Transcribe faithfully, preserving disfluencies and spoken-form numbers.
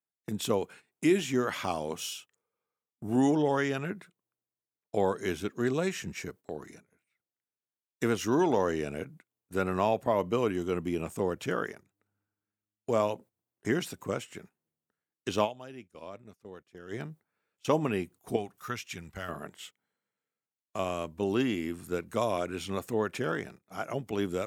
And so is your house rule-oriented or is it relationship-oriented? If it's rule-oriented, then in all probability you're going to be an authoritarian. Well, here's the question. Is Almighty God an authoritarian? So many, quote, Christian parents uh, believe that God is an authoritarian. I don't believe that